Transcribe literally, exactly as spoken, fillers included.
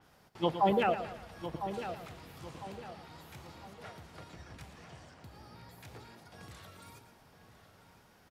You'll find out. You'll find out. You'll find out.